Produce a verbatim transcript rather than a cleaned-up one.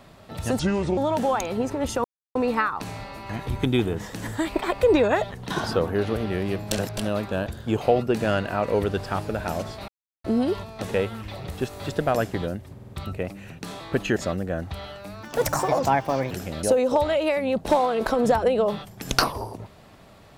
Since he was a little boy, and he's going to show me how. You can do this. I can do it. So here's what you do. You put it in there like that. You hold the gun out over the top of the house. Mm-hmm. Okay, just just about like you're doing. Okay, put your on the gun. It's cold. Fire forward. You so you hold it here and you pull and it comes out. Then you go.